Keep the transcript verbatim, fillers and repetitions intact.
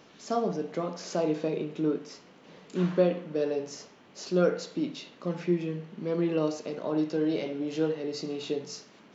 some of the drug's side effects include impaired balance slurred speech confusion memory loss and auditory and visual hallucinations